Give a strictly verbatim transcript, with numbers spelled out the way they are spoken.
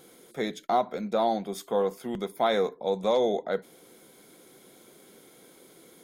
page up and down to scroll through the file, although I